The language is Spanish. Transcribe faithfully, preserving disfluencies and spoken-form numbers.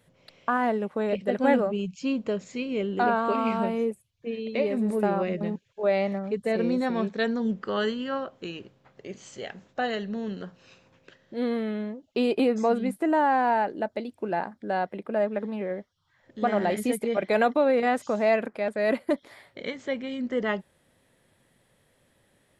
Ah, el Que jue está del con los juego. bichitos, sí, el de los juegos. Ay, sí, Es ese muy estaba muy bueno. bueno. Que Sí, termina sí. mostrando un código y, y se apaga el mundo. Mm, ¿y, y vos Sí. viste la, la película, la película de Black Mirror? Bueno, la La, esa hiciste, que, porque no podía escoger qué hacer. esa que es interactiva.